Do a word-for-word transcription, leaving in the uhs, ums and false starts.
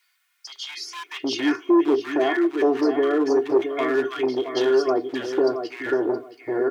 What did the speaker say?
Did you see the chap over there with his arms in the air like he just doesn't care